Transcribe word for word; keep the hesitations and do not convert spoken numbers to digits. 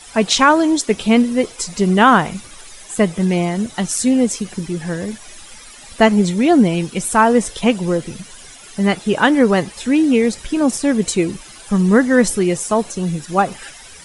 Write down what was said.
"I challenge the candidate to deny," said the man as soon as he could be heard, "that his real name is Silas Kegworthy, and that he underwent three years' penal servitude for murderously assaulting his wife."